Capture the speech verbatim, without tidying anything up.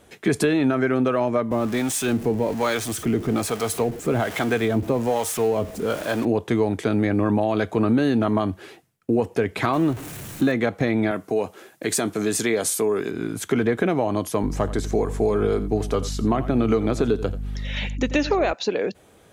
Kristin, innan vi rundar av här, bara din syn på vad, vad är det som skulle kunna sätta stopp för det här? Kan det rent av vara så att en återgång till en mer normal ekonomi när man åter kan lägga pengar på exempelvis resor, skulle det kunna vara något som faktiskt får, får bostadsmarknaden att lugna sig lite? Det, det tror jag absolut.